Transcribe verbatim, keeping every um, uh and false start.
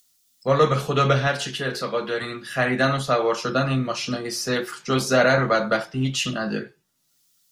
والا به خدا به هر چی که اعتقاد دارین خریدن و سوار شدن این ماشینای صفر جز ضرر و بدبختی هیچی نداره.